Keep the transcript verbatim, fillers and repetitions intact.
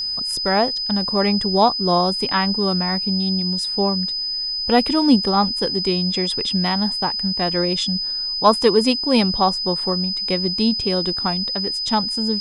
spirit and according to what laws the Anglo-American Union was formed, but I could only glance at the dangers which menaced that confederation, whilst it was equally impossible for me to give a detailed account of its chances of